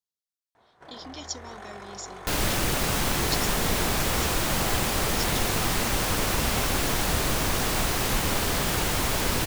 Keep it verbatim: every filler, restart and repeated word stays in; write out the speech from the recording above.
You can get around very easily, which is